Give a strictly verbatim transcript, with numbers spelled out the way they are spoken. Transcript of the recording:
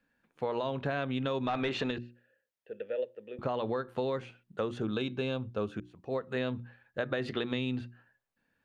For a long time, you know, my mission is to develop the blue-collar workforce, those who lead them, those who support them. That basically means